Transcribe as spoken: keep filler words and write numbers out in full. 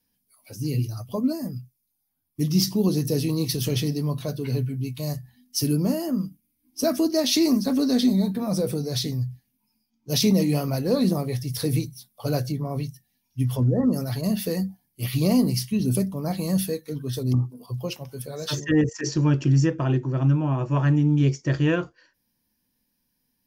On va se dire, il y a un problème. Mais le discours aux États-Unis, que ce soit chez les démocrates ou les républicains, c'est le même. C'est la faute de la Chine, c'est la faute de la Chine. Comment c'est la faute de la Chine? La Chine a eu un malheur, ils ont averti très vite, relativement vite, du problème, et on n'a rien fait. Et rien n'excuse le fait qu'on n'a rien fait, quels que soient les reproches qu'on peut faire à la Chine. C'est souvent utilisé par les gouvernements, avoir un ennemi extérieur.